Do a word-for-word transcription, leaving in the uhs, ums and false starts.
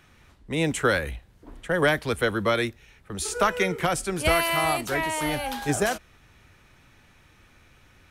Me and Trey. Trey Ratcliffe, everybody, from stuck in customs dot com. Great to see you. Is that...